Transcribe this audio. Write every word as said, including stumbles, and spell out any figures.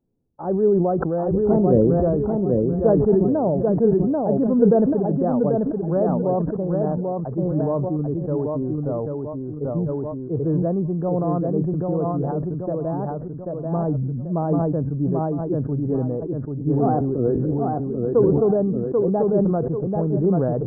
I really like red. I really like red. You guys didn't know. You guys didn't know. I give them the benefit of the doubt. Like, red loves Red loves I think we love doing this show with you. So if there's anything going on, anything going on, has to step back. My my sense would be my sense legitimate. Absolutely. So so then so then I'm not disappointed in red.